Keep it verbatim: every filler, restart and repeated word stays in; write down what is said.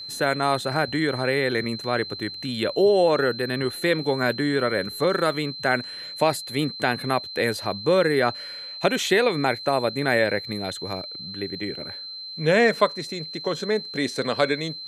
Så här dyr har elen inte varit på typ tio år. Den är nu fem gånger dyrare än förra vintern, fast vintern knappt ens har börjat. Har du själv märkt av att dina elräkningar skulle ha blivit dyrare? Nej, faktiskt inte. I konsumentpriserna har den inte